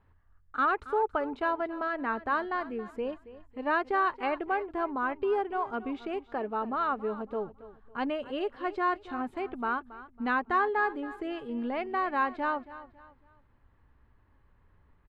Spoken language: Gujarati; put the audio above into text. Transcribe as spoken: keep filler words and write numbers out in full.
આઠસો પંચાવનમાં નાતાલના દિવસે રાજા એડમંડ ધ માર્ટિયરનો અભિષેક કરવામાં આવ્યો હતો અને એક હજાર છાસઠમાં નાતાલના દિવસે ઇંગ્લેન્ડના રાજા